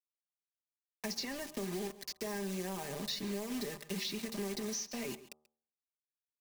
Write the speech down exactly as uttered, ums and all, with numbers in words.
As Jennifer walked down the aisle, she wondered if she had made a mistake.